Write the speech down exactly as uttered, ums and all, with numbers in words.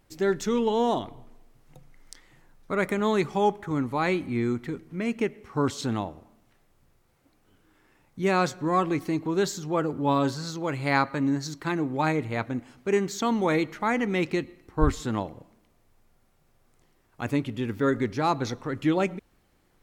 They're too long. But I can only hope to invite you to make it personal. Yes, broadly think, well, this is what it was, this is what happened, and this is kind of why it happened, but in some way, try to make it personal. I think you did a very good job as a... Do you like